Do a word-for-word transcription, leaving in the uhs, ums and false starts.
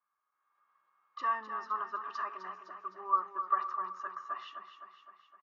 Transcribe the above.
Joan was one of the protagonists of the War of the Breton Succession.